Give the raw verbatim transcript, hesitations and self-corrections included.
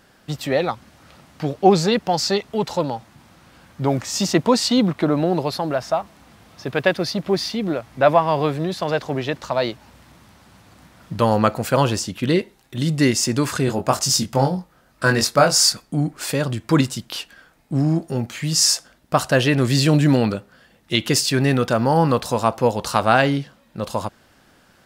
habituel pour oser penser autrement. Donc si c'est possible que le monde ressemble à ça, c'est peut-être aussi possible d'avoir un revenu sans être obligé de travailler. Dans ma conférence gesticulée, l'idée c'est d'offrir aux participants un espace où faire du politique, où on puisse partager nos visions du monde et questionner notamment notre rapport au travail, notre rapport